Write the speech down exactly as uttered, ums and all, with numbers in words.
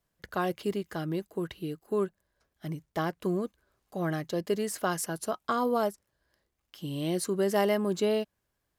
काळखी रिकामे कोठयेकूड आनी तातूंत कोणाच्या तरी स्वासाचो आवाज. केंस उबे जाले म्हजे.